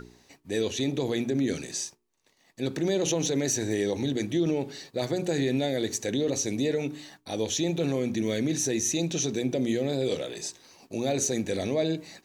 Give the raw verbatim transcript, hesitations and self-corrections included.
de doscientos veinte millones. En los primeros once meses de dos mil veintiuno, las ventas de Vietnam al exterior ascendieron a doscientos noventa y nueve mil seiscientos setenta millones de dólares, un alza interanual